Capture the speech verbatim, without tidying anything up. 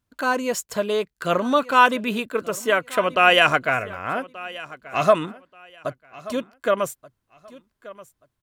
कार्यस्थले कर्मकारिभिः कृतस्य अक्षमतायाः कारणात् अहम् अत्युत्क्रमस्